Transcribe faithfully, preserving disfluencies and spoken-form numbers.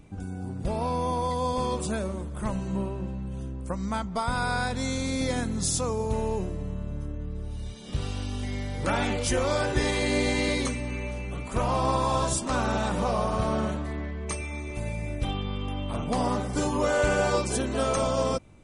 The walls have crumbled from my body and soul. Write your name across my heart. I want the world to know